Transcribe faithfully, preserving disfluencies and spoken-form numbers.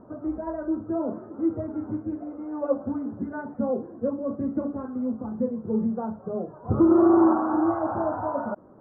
Migalha no chão, e desde pequenininho eu fui inspiração. Eu mostrei seu caminho fazendo improvisação.